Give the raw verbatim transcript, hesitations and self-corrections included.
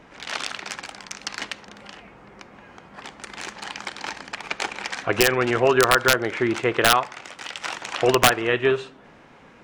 Again, when you hold your hard drive, make sure you take it out. Hold it by the edges.